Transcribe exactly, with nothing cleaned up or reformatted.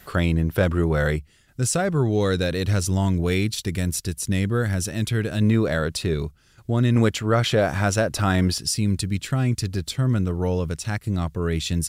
Crane in February. The cyber war that it has long waged against its neighbor has entered a new era too, one in which Russia has at times seemed to be trying to determine the role of attacking operations